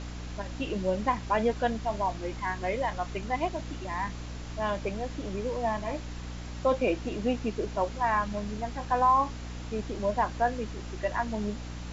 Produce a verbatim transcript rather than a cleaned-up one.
Mà chị muốn giảm bao nhiêu cân trong vòng mấy tháng đấy là nó tính ra hết cho chị à. Là nó tính cho chị, ví dụ là đấy, cơ thể chị duy trì sự sống là một nghìn năm trăm calo, thì chị muốn giảm cân thì chị chỉ cần ăn một nghìn